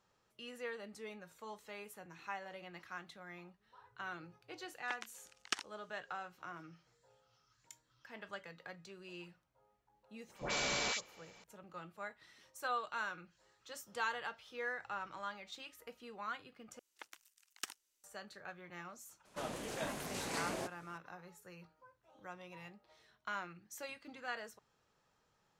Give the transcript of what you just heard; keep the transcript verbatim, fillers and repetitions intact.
easier than doing the full face and the highlighting and the contouring. Um, it just adds a little bit of um, kind of like a, a dewy, youthful, hopefully that's what I'm going for. So um, just dot it up here um, along your cheeks. If you want, you can take the center of your nose. But I'm obviously rubbing it in. Um, so you can do that as well.